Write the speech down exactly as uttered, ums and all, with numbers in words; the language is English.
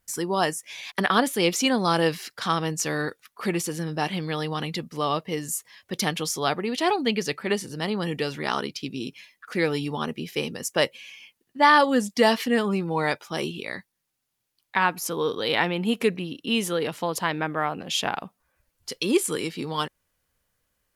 was. And honestly, I've seen a lot of comments or criticism about him really wanting to blow up his potential celebrity, which I don't think is a criticism. Anyone who does reality T V, clearly you want to be famous, but that was definitely more at play here. Absolutely. I mean, he could be easily a full-time member on the show. To easily, if you want.